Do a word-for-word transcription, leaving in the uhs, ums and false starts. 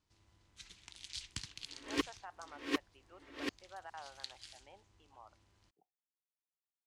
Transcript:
No se sap amb exactitud la seva data de naixement i mort.